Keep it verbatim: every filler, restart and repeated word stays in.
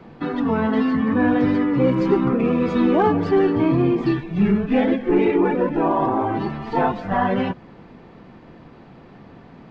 Twilight to night, it's a crazy, absurd daisy. You get it free with a dawn, self-styling.